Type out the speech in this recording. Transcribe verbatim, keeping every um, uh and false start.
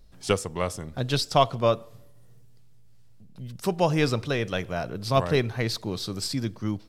It's just a blessing. And just talk about football here isn't played like that. It's not right. played in high school. So to see the group